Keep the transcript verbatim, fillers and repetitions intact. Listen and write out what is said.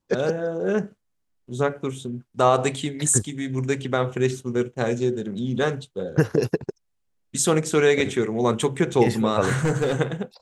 Ee, uzak dursun. Dağdaki mis gibi buradaki ben fresh suları tercih ederim. İğrenç be. Bir sonraki soruya geçiyorum. Ulan çok kötü Geç oldum ha. bakalım.